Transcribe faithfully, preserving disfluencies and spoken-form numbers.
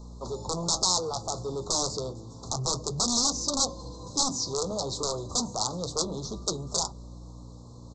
che con una palla fa delle cose a volte bellissime, insieme ai suoi compagni, ai suoi amici, entra